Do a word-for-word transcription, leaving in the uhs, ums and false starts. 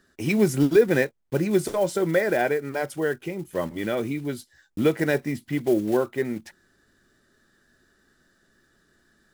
he was living it, but he was also mad at it. And that's where it came from. You know, he was looking at these people working